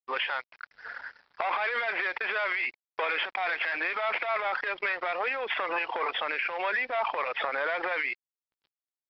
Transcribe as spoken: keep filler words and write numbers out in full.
باشند. آخرین وضعیت جوی: بارش پراکنده برف در برخی از محورهای استان‌های خراسان شمالی و خراسان رضوی.